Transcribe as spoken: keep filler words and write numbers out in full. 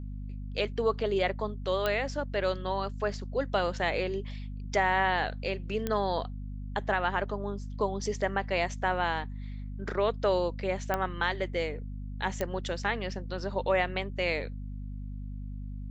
él tuvo que lidiar con todo eso, pero no fue su culpa, o sea, él ya, él vino a trabajar con un, con un sistema que ya estaba roto, que ya estaba mal desde hace muchos años, entonces obviamente